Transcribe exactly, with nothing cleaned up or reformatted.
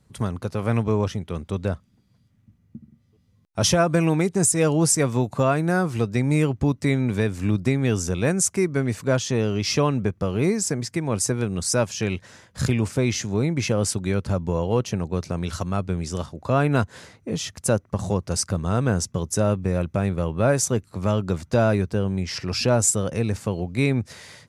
רוטמן, כתבנו בוושינגטון, תודה. השעה הבינלאומית, נשיאי רוסיה ואוקראינה, ולדימיר פוטין וולודימיר זלנסקי, במפגש ראשון בפריז. הם הסכימו על סבב נוסף של חילופי שבויים בשאר הסוגיות הבוערות שנוגעות למלחמה במזרח אוקראינה. יש קצת פחות הסכמה מאז פרצה ב-אלפיים וארבע עשרה, כבר גבתה יותר מ-שלושה עשר אלף הרוגים.